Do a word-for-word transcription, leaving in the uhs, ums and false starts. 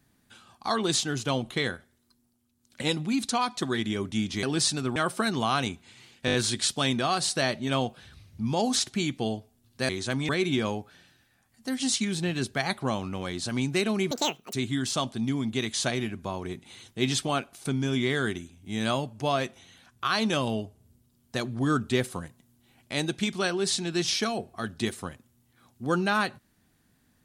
Our listeners don't care. And we've talked to radio D J. I listen to the, our friend Lonnie has explained to us that, you know, most people that is, I mean, radio, they're just using it as background noise. I mean, they don't even care to hear something new and get excited about it. They just want familiarity, you know, but I know that we're different. And the people that listen to this show are different. We're not